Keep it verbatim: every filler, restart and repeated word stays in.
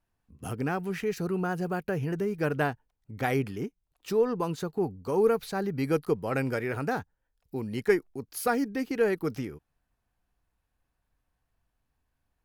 भग्नावशेषहरू माझबाट हिँड्दै गर्दा गाइडले चोल वंशको गौरवशाली विगतको वर्णन गरिरहँदा ऊ निकै उत्साहित देखिरहेको थियो।